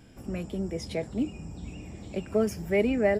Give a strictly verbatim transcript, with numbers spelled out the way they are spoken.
making this chutney. It goes very well